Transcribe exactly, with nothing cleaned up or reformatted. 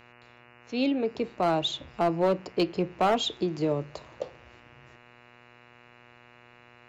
фильм экипаж а вот экипаж идет